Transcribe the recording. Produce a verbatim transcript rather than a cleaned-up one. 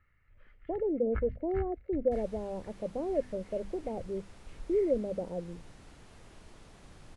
Waɗanda ya fi kowa cin jarabawa aka ba wa kyautar kuɗaɗe shi ne Naba Ali.